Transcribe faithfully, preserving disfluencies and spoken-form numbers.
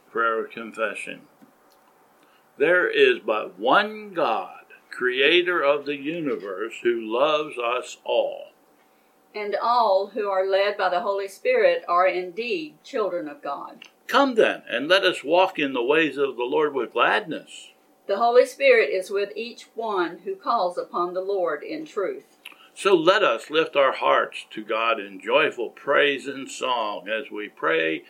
Prayer of confession. There is but one God, creator of the universe, who loves us all. And all who are led by the Holy Spirit are indeed children of God. Come then, and let us walk in the ways of the Lord with gladness. The Holy Spirit is with each one who calls upon the Lord in truth. So let us lift our hearts to God in joyful praise and song as we pray